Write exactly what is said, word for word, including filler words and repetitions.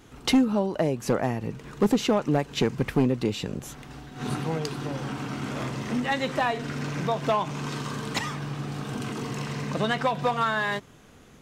Two whole eggs are added, with a short lecture between additions. Un détail important. Quand on incorpore un